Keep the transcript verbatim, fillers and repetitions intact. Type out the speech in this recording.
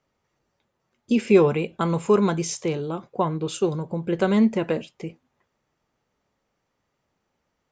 I fiori hanno forma di stella quando sono completamente aperti.